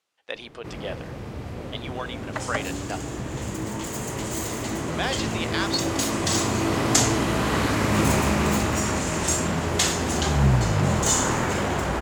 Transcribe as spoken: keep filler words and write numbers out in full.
that he put together. And you weren't even afraid of nothing. Imagine the absolute...